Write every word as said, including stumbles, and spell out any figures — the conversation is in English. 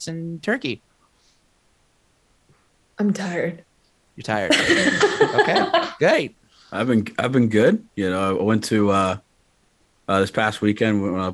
in Turkey. I'm tired. You're tired. Okay, great. I've been I've been good. You know, I went to uh, uh, this past weekend when I